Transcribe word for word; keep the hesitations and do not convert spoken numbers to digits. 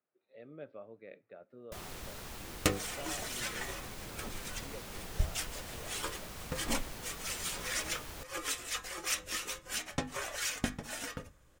އެންމެ ފަހުގެ ގަތުލު